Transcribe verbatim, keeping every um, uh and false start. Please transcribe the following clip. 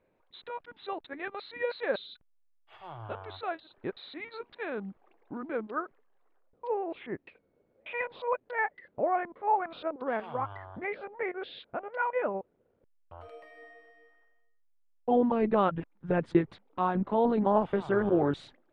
Stop insulting M C S S. Huh. And besides, it's season ten. Remember? Bullshit. Cancel it back, or I'm calling Sunbrand huh. Rock, Nathan Mavis, and downhill. Oh my god, that's it. I'm calling Officer huh. Horse.